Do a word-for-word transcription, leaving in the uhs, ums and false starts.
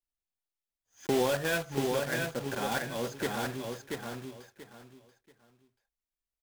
Vorher wurde ein Vertrag ausgehandelt.